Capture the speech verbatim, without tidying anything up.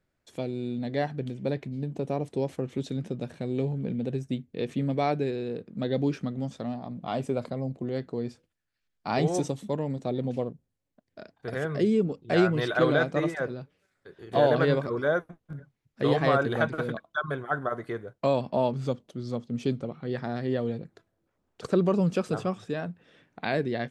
فالنجاح بالنسبة لك ان انت تعرف توفر الفلوس اللي انت تدخل لهم المدارس دي فيما بعد. ما جابوش مجموع في ثانوية عامة، عايز تدخلهم كلية كويسة، عايز اوه، تسفرهم يتعلموا بره. في فهمت. اي م... اي يعني مشكلة الاولاد هتعرف ديت تحلها. اه غالبا هي بقى الاولاد اللي هي هم حياتك بعد الهدف كده اللي بقى. هتكمل معاك بعد كده. اه اه بالظبط بالظبط، مش انت بقى، هي هي اولادك. تختلف برضه من شخص فاهم. لشخص يعني، عادي يعني.